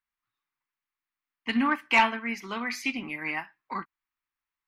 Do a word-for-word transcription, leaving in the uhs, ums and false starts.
The North Gallery's lower seating area, or